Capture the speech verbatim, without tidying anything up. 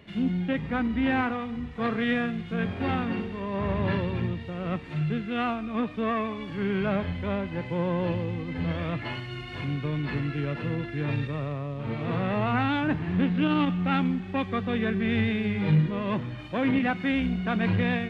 Te cambiaron corriente fangosa, ya no soy la calle cosa donde un día supe andar. Yo tampoco soy el mismo, hoy ni la pinta me queda.